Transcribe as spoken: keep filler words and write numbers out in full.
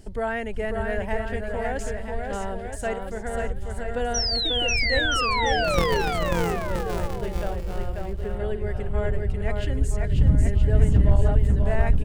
Brian again, Brian another hat trick for us. Um, excited for her. But uh, I think that today was a really, really felt. We've been really working hard at connections and building the ball up in the back.